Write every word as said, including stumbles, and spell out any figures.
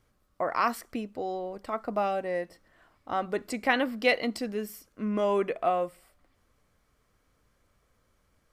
or ask people, talk about it. Um, but to kind of get into this mode of